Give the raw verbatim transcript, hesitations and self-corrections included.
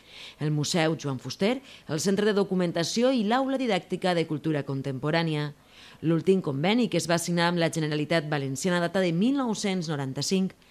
El Museu Joan Fuster, el Centre de Documentació i l'Aula Didàctica de Cultura Contemporània. L'últim conveni que es va signar amb la Generalitat Valenciana data de mil nou-cents noranta-cinc.